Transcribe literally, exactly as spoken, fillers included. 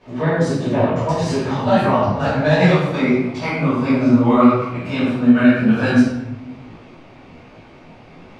Where was it developed? What does it come like, from? Like many of the techno things in the world, it came from the American defense